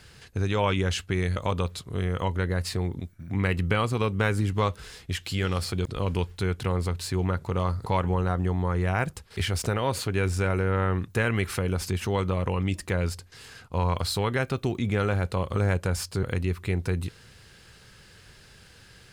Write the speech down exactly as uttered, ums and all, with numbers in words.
ez egy á i es pé adataggregáció megy be az adatbázisba, és kijön az, hogy az adott tranzakció mekkora karbonlábnyommal járt, és aztán az, hogy ezzel termékfejlesztés oldalról mit kezd a, a szolgáltató, igen, lehet, a, lehet ezt egyébként egy